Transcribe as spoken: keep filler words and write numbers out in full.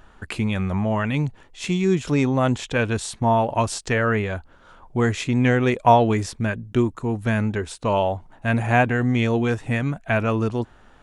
Working in the morning, she usually lunched at a small osteria, where she nearly always met Duco van der Staal, and had her meal with him at a little